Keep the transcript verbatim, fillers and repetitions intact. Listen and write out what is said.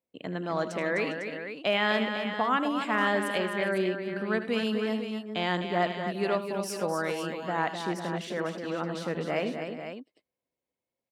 in the military, and Bonnie has a very gripping and yet beautiful story that she's going to share with you on the show today.